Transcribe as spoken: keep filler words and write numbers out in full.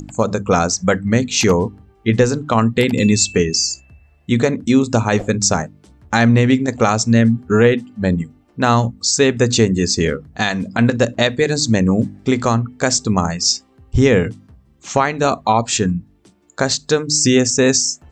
for the class, but make sure it doesn't contain any space. You can use the hyphen sign. I am naming the class name Red Menu. Now save the changes here, and under the appearance menu, click on Customize. Here, find the option Custom C S S